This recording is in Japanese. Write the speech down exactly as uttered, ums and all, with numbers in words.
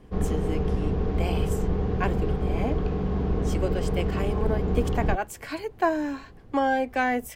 続きです。ある時ね、仕事して買い物行ってきたから疲れた。毎回疲